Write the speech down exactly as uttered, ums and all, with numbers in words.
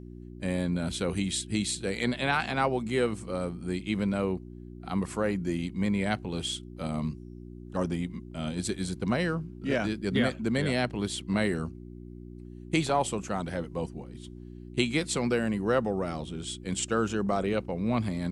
And uh, so he's he's and, and I and I will give uh, the even though I'm afraid the Minneapolis um, or the uh, is it is it the mayor? Yeah, the, the, yeah. the Minneapolis yeah. mayor. He's also trying to have it both ways. He gets on there and he rebel rouses and stirs everybody up on one hand,